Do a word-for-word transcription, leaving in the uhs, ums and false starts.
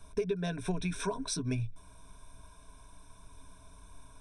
They demand forty francs of me.